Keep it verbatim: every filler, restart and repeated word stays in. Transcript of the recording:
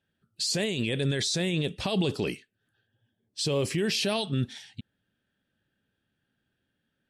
saying it, and they're saying it publicly. So if you're Shelton,